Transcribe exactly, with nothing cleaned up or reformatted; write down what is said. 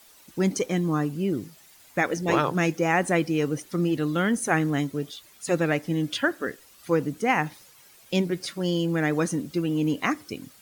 went to N Y U. That was my, wow. my dad's idea, was for me to learn sign language so that I can interpret for the deaf in between when I wasn't doing any acting.